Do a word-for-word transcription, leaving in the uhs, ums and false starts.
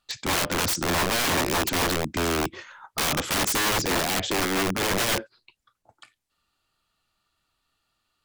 throughout the rest of the round in terms of the uh, the fight scenes, and actually a really good event.